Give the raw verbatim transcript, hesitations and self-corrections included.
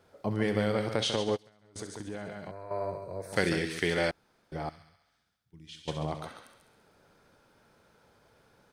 Ami még nagyon nagy hatással volt, ezek ugye a, a Feriékféle bulis vonalak.